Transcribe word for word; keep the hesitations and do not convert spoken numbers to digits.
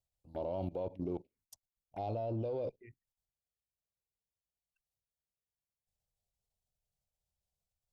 مروان بابلو، على اللي هو